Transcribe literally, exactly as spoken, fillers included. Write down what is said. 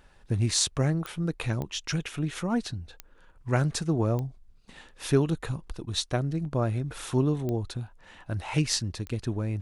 Then he sprang from the couch, dreadfully frightened, ran to the well, filled a cup that was standing by him full of water, and hastened to get away in